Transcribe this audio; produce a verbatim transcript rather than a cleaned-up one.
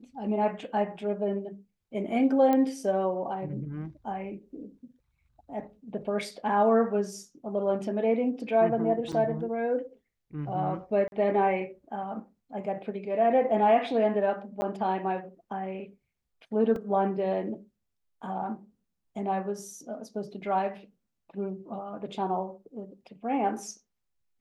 I mean, I've, I've driven in England, so I, mm-hmm. I, at the first hour was a little intimidating to drive mm-hmm, on the other mm-hmm. side of the road. Mm-hmm. Uh, but then I, um, I got pretty good at it. And I actually ended up one time, I, I flew to London, um, and I was uh, supposed to drive through uh, the Channel to France.